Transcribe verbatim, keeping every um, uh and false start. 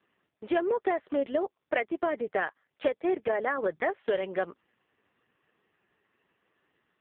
జమ్మూ కాశ్మీర్లో ప్రతిపాదిత ఛతేర్గాలా వద్ద సొరంగం.